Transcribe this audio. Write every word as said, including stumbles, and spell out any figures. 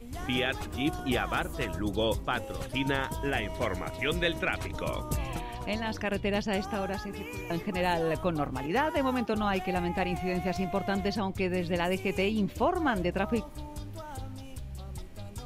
Fiat, Jeep y Abarth en Lugo patrocina la información del tráfico. En las carreteras a esta hora se circula en general con normalidad. De momento no hay que lamentar incidencias importantes, aunque desde la D G T informan de tráfico